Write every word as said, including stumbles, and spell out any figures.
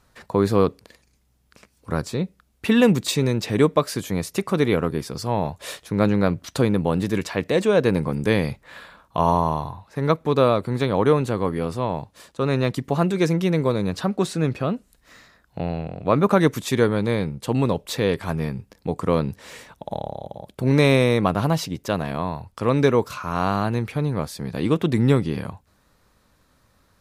거기서 뭐라지? 필름 붙이는 재료 박스 중에 스티커들이 여러 개 있어서 중간중간 붙어있는 먼지들을 잘 떼줘야 되는 건데 아, 생각보다 굉장히 어려운 작업이어서 저는 그냥 기포 한두 개 생기는 거는 그냥 참고 쓰는 편? 어, 완벽하게 붙이려면은 전문 업체에 가는 뭐 그런 어, 동네마다 하나씩 있잖아요. 그런 데로 가는 편인 것 같습니다. 이것도 능력이에요.